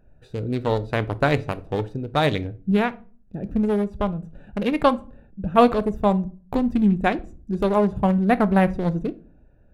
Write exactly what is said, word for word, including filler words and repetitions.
Dus in ieder geval zijn partij staat het hoogst in de peilingen. Ja, ja, ik vind het altijd spannend. Aan de ene kant hou ik altijd van continuïteit. Dus dat alles gewoon lekker blijft zoals het is.